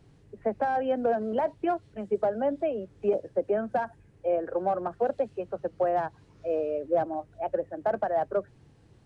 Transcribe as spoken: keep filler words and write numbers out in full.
se estaba viendo en lácteos principalmente, y se piensa, el rumor más fuerte es que esto se pueda, eh, digamos, acrecentar para la próxima